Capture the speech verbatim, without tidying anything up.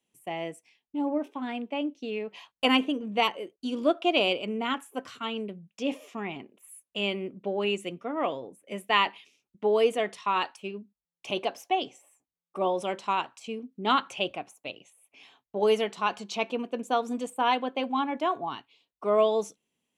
Says, "No, we're fine, thank you." And I think that uh, you look at it, and that's the kind of difference in boys and girls, is that boys are taught to take up space. Girls are taught to not take up space. Boys are taught to check in with themselves and decide what they want or don't want. Girls